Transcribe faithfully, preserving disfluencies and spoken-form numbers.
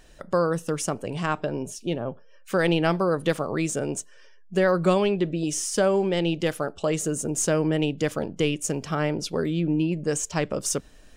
birth or something happens, you know, for any number of different reasons, there are going to be so many different places and so many different dates and times where you need this type of support.